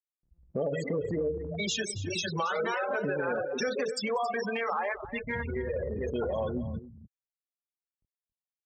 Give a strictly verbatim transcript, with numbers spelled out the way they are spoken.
Nisha's, Nisha's mine now? Yeah. Just because T-Wop isn't here, I have to take care of you? Yeah, yeah.